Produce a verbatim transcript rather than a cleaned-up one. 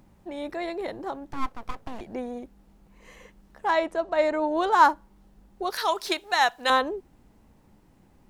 นี่ก็ยังเห็นทำตาปกติดีใครจะไปรู้ล่ะว่าเขาคิดแบบนั้น